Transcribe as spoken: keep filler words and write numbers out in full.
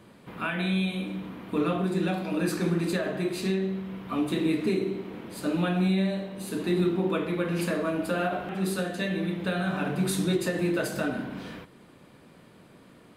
आणि कोल्हापूर जिल्हा काँग्रेस कमिटीचे अध्यक्ष आमचे नेते सन्माननीय सत्यजित उर्फ बट्टी पाटील साहेबांचा दिवसाच्या निमित्तानं हार्दिक शुभेच्छा देत असताना